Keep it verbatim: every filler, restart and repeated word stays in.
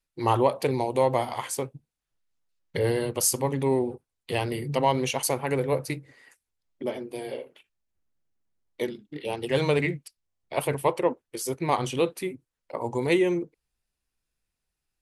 مع الوقت الموضوع بقى أحسن. آه، بس برضو يعني طبعا مش أحسن حاجة دلوقتي، لأن ال... يعني ريال مدريد آخر فترة بالذات مع أنشيلوتي هجوميا